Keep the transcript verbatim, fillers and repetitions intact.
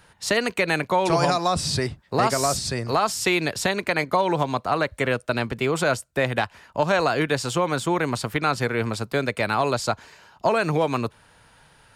sen kenen kouluhom... Se on ihan Lassi, Lass... eikä Lassiin. Lassiin, sen kenen kouluhommat allekirjoittaneen piti useasti tehdä ohella yhdessä Suomen suurimmassa finanssiryhmässä työntekijänä ollessa. Olen huomannut